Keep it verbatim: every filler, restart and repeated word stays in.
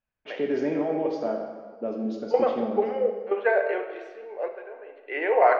Acho que eles nem vão gostar das músicas Como, que tinham. Como eu já eu disse anteriormente, eu acho